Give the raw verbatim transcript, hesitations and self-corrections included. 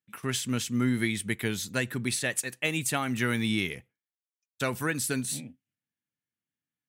Christmas movies because they could be set at any time during the year. So, for instance, mm.